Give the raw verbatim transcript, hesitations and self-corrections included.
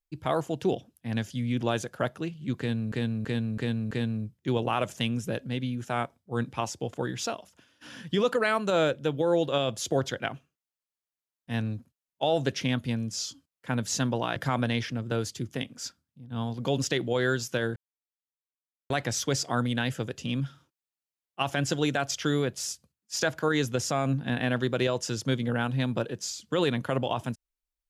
powerful tool. And if you utilize it correctly, you can, can, can, can, can do a lot of things that maybe you thought weren't possible for yourself. You look around the, the world of sports right now, and all of the champions kind of symbolize a combination of those two things. You know, the Golden State Warriors, they're like a Swiss Army knife of a team. Offensively, that's true. It's Steph Curry is the sun, and, and everybody else is moving around him, but it's really an incredible offense.